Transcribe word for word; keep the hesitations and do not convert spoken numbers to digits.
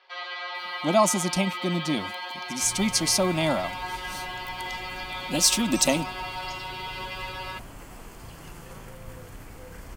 What else is a tank gonna do? These streets are so narrow. That's true, the tank